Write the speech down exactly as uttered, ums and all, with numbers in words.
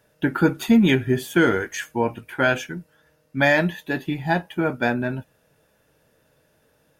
To continue his search for the treasure meant that he had to abandon